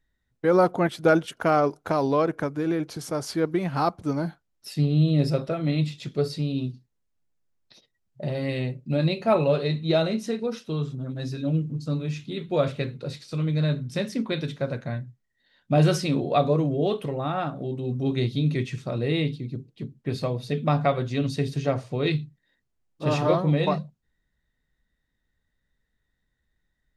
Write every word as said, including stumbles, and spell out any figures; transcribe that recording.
Pela quantidade de cal- calórica dele, ele te sacia bem rápido, né? Sim, exatamente. Tipo assim, é, não é nem calórico, e além de ser gostoso, né? Mas ele é um, um sanduíche que, pô, acho que, é, acho que se eu não me engano é cento e cinquenta de cada carne. Mas assim, o- agora o outro lá, o do Burger King que eu te falei, que, que, que o pessoal sempre marcava dia, não sei se tu já foi. Já chegou a Aham. comer qua- ele?